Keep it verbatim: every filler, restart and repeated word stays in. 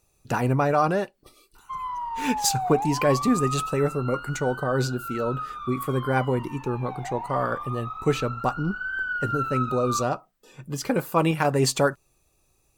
dynamite on it. So what these guys do is they just play with remote control cars in the field, wait for the graboid to eat the remote control car, and then push a button, and the thing blows up. And it's kind of funny how they start